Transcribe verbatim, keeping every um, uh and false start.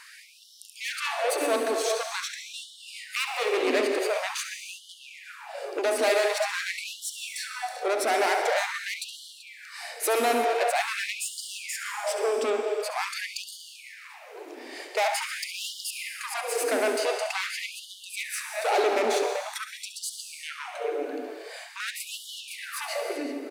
Sofort geschrieben, gegen die Rechte von Menschen. Und das leider nicht oder zu einer aktuellen Recht, sondern als eine Rechtspunkte zum Antritt. Der Artikel Gesetzes garantiert die Gleichheit für alle Menschen.